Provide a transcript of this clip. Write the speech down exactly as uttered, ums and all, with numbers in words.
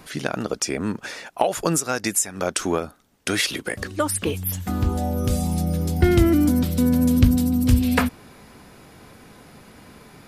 viele andere Themen auf unserer Dezembertour durch Lübeck. Los geht's!